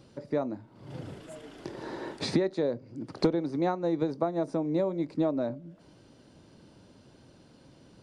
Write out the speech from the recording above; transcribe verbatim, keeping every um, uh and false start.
Zachwiane. W świecie, w którym zmiany i wyzwania są nieuniknione,